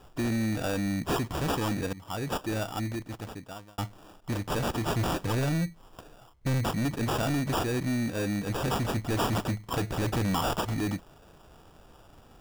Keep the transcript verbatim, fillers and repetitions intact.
den ähm, Prozessor in ihrem Hals, der angeblich dafür da war, diese Kräfte zu steuern. Und mit Entfernung desselben ähm, entfesselt sie plötzlich die komplette Macht, die